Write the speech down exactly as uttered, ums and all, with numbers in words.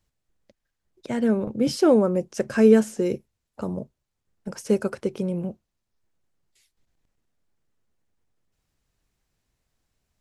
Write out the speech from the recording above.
いや、でも、ビションはめっちゃ買いやすいかも。なんか性格的にも。